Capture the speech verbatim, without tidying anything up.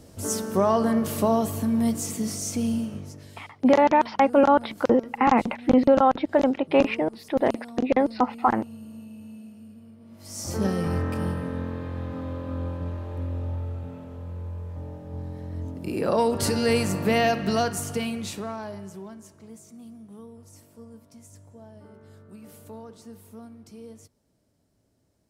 Sprawling forth amidst the seas. There are psychological and physiological implications to the experience of fun. Psyche. The altar lays bare blood-stained shrines, once glistening groves full of disquiet. We forge the frontiers.